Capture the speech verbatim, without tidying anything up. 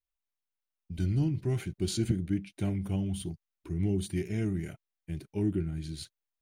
The non-profit Pacific Beach Town Council promotes the area and organizes